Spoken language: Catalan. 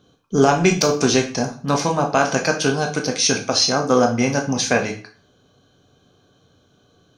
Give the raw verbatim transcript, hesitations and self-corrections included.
L'àmbit del projecte no forma part de cap zona de protecció especial de l'ambient atmosfèric.